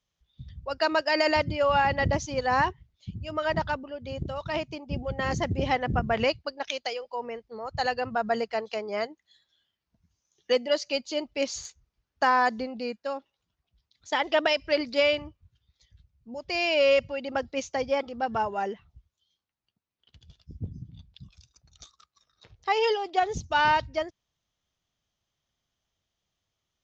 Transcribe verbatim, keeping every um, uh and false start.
'Wag kang mag-alala Joanna Dasira, yung mga naka-blue dito kahit hindi mo na sabihan na pabalik 'pag nakita yung comment mo talagang babalikan ka niyan. Red Rose Kitchen pista din dito. Saan ka ba April Jane? Buti eh, pwede magpista diyan, 'di ba bawal? Hi, hello Jan Spot. Jan